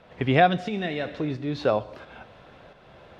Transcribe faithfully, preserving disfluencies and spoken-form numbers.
If you haven't seen that yet, please do so.